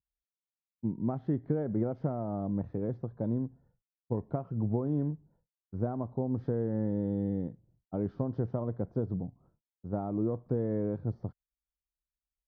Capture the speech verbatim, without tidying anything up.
מה שיקרה, בגלל שהמחירי שחקנים כל כך גבוהים, זה המקום הראשון שאפשר לקצץ בו. זה העלויות רכש שחקנים.